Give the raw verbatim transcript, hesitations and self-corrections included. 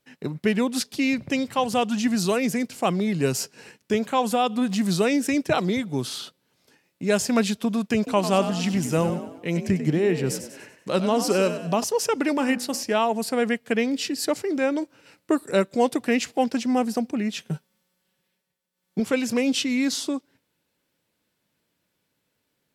Períodos que têm causado divisões entre famílias, têm causado divisões entre amigos. E, acima de tudo, tem causado divisão entre igrejas. Nós, uh, basta você abrir uma rede social, você vai ver crente se ofendendo por, uh, com outro crente por conta de uma visão política. Infelizmente, isso